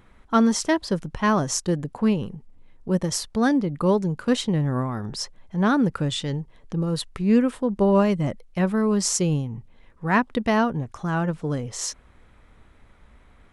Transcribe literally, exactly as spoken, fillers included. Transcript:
On the steps of the palace stood the queen, with a splendid golden cushion in her arms, and on the cushion the most beautiful boy that ever was seen, wrapped about in a cloud of lace.